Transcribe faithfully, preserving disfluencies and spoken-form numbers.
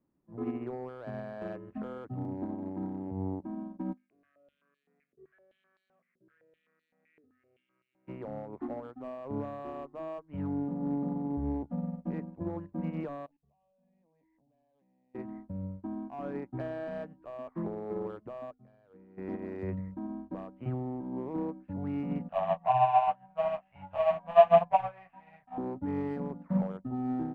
Your answer. All for the love of you. It won't be a I can't afford the carriage, but you look sweet upon the seat of a bicycle built for two.